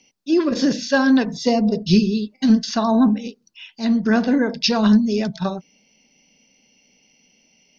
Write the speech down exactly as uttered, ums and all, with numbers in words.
He was a son of Zebedee and Salome, and brother of John the Apostle.